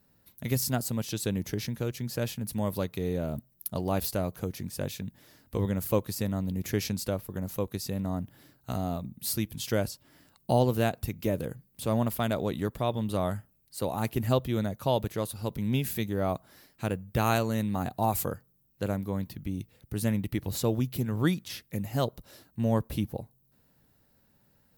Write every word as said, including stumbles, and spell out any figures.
I guess it's not so much just a nutrition coaching session. It's more of like a uh, a lifestyle coaching session. But we're going to focus in on the nutrition stuff. We're going to focus in on um, sleep and stress, all of that together. So I want to find out what your problems are so I can help you in that call, but you're also helping me figure out how to dial in my offer that I'm going to be presenting to people so we can reach and help more people.